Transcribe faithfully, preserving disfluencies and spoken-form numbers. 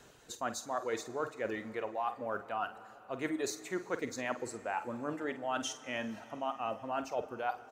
Just find smart ways to work together, you can get a lot more done. I'll give you just two quick examples of that. When Room to Read launched in Hima, uh, Himachal Pradesh,